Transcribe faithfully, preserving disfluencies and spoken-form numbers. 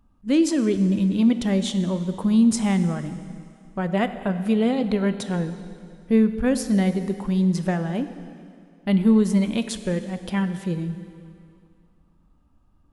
These are written in imitation of the Queen's handwriting, by that of Villers de Rétaux, who personated the Queen's valet, and who was an expert at counterfeiting.